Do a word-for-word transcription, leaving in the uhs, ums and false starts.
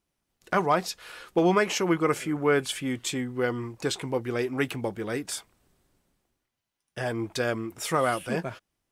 Oh, right. Well, we'll make sure we've got a few words for you to um, discombobulate and recombobulate and um, throw out there.